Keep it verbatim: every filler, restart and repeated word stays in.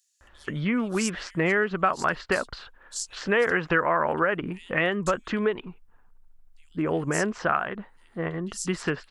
You weave snares about my steps. Snares there are already, and but too many. The old man sighed, and desisted.